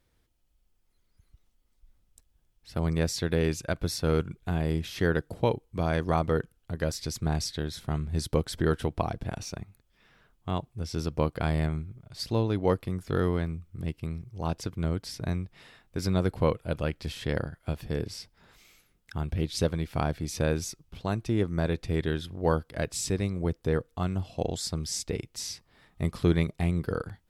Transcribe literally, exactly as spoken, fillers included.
So in yesterday's episode, I shared a quote by Robert Augustus Masters from his book, Spiritual Bypassing. Well, this is a book I am slowly working through and making lots of notes, and there's another quote I'd like to share of his. On page seventy-five, he says, "Plenty of meditators work at sitting with their unwholesome states, including anger,